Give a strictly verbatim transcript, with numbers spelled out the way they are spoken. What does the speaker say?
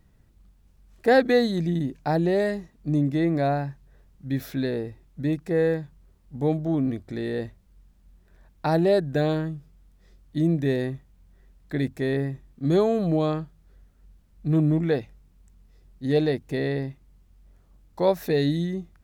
Kebe yili ale ningenga bifle bike bombu nikleye ale dan inde kirike mewumwa nunule yeleke kɔfɛ yi